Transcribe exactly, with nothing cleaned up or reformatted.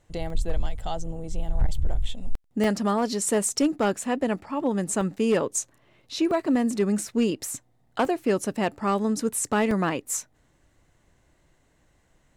damage that it might cause in Louisiana rice production. The entomologist says stink bugs have been a problem in some fields. She recommends doing sweeps. Other fields have had problems with spider mites.